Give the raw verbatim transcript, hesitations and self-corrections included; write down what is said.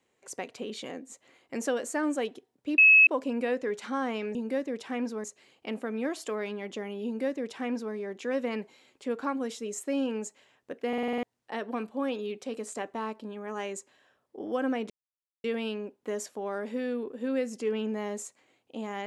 expectations. And so it sounds like people can go through time, you can go through times where, and from your story and your journey, you can go through times where you're driven to accomplish these things, but then at one point you take a step back and you realize, what am I doing this for? Who who is doing this? And